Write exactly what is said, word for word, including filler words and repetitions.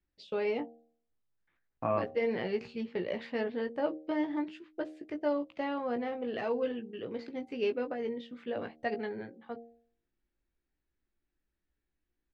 شوية. اه. بعدين قالت لي في الاخر طب هنشوف بس كده وبتاع، ونعمل الاول بالقماش اللي انت جايباه، وبعدين نشوف لو احتاجنا ان نحط